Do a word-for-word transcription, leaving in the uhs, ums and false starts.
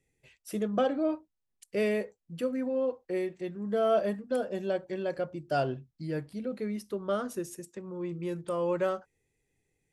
Sin embargo, eh, yo vivo en, en una, en una, en la, en la capital y aquí lo que he visto más es este movimiento ahora